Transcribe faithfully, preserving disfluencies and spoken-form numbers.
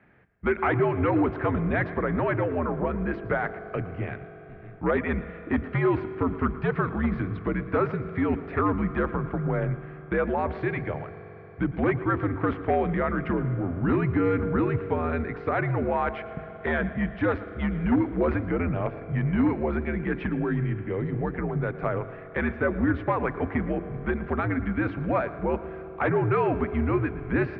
That I don't know what's coming next, but I know I don't want to run this back again, right? And it feels, for, for different reasons, but it doesn't feel terribly different from when they had Lob City going. That Blake Griffin, Chris Paul, and DeAndre Jordan were really good, really fun, exciting to watch, and you just, you knew it wasn't good enough. You knew it wasn't going to get you to where you need to go. You weren't going to win that title. And it's that weird spot like, okay, well, then if we're not going to do this, what? Well, I don't know, but you know that this